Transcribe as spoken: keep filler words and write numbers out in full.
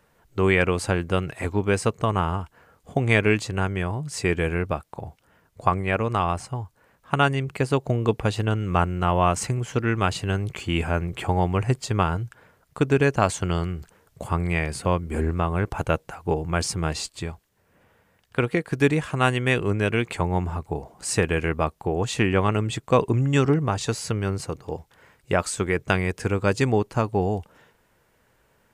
노예로 살던 애굽에서 떠나 홍해를 지나며 세례를 받고 광야로 나와서 하나님께서 공급하시는 만나와 생수를 마시는 귀한 경험을 했지만 그들의 다수는 광야에서 멸망을 받았다고 말씀하시지요. 그렇게 그들이 하나님의 은혜를 경험하고 세례를 받고 신령한 음식과 음료를 마셨으면서도 약속의 땅에 들어가지 못하고